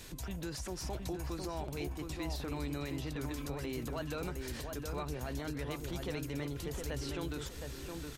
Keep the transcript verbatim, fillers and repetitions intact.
Plus de cinq cents opposants auraient été tués selon une O N G de lutte pour les droits de l'homme. Le pouvoir iranien lui réplique avec des manifestations de